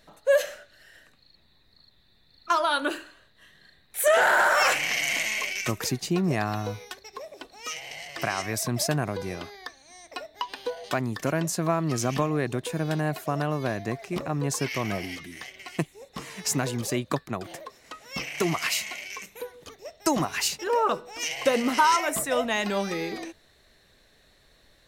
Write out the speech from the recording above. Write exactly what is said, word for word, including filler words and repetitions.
Alan! To křičím já. Právě jsem se narodil. Paní Torencová mě zabaluje do červené flanelové deky a mně se to nelíbí. Snažím se jí kopnout. Tu máš. Tu máš. No, ten má ale silné nohy.